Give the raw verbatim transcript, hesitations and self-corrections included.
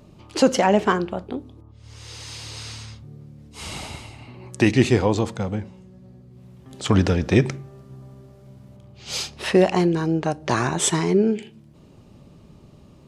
Soziale Verantwortung. Tägliche Hausaufgabe. Solidarität. Füreinander da sein.